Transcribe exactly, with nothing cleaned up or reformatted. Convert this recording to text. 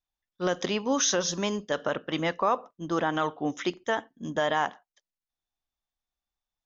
La tribu s'esmenta per primer cop durant el conflicte d'Herat.